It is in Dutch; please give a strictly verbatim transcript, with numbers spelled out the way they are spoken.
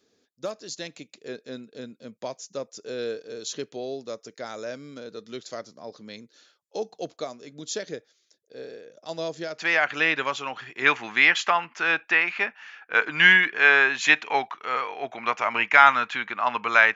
Dat is denk ik een, een, een pad dat uh, Schiphol, dat de K L M, uh, dat luchtvaart in het algemeen ook op kan. Ik moet zeggen, uh, anderhalf jaar... Twee jaar geleden was er nog heel veel weerstand uh, tegen. Uh, nu uh, zit ook, uh, ook omdat de Amerikanen natuurlijk een ander beleid